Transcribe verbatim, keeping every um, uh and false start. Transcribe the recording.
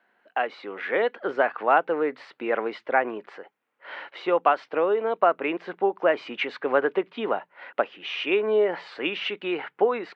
А сюжет захватывает с первой страницы. Все построено по принципу классического детектива. Похищение, сыщики, поиск